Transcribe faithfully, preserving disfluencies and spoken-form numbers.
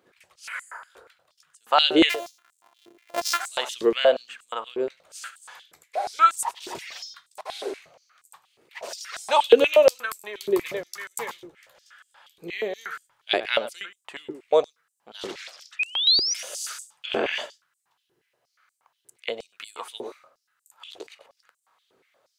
Five years. Life's revenge, motherfucker. No, no, no, no, no, no, no, no, no, no. No. Alright, I'm three, two, one. No. Uh, getting beautiful.